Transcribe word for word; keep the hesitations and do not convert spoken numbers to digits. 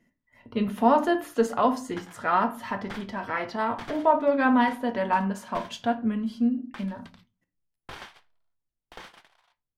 Den Vorsitz des Aufsichtsrats hatte Dieter Reiter, Oberbürgermeister der Landeshauptstadt München, inne.